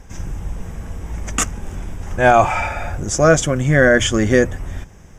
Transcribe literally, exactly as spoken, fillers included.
Now, this last one here actually hit